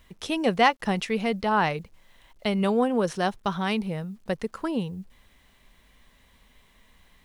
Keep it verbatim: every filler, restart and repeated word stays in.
The king of that country had died, and no one was left behind him but the queen.